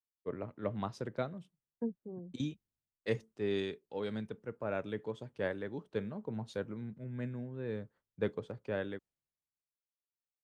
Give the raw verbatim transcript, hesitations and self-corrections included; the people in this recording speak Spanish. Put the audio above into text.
con la- los más cercanos. Ujú. Y, este, obviamente prepararle cosas que a él le gusten, ¿no? Como hacerle un un menú de de cosas que a él le